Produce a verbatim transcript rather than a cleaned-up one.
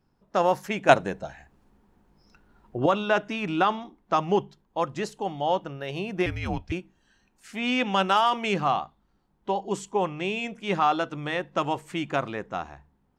तवफ़ी कर देता है। वल्लती लम तमुत, और जिसको मौत नहीं देनी होती, फी मनामिहा, तो उसको नींद की हालत में तवफ़ी कर लेता है।